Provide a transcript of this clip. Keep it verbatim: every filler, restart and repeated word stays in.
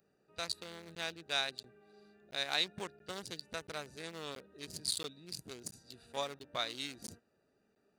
está se tornando realidade. É, a importância de estar trazendo esses solistas de fora do país,